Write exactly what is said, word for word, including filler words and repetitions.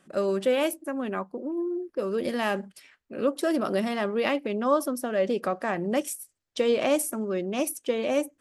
ừ, gi ét, xong rồi nó cũng kiểu dụ như là lúc trước thì mọi người hay làm React với Node, xong sau đấy thì có cả Next.js xong rồi Next.js.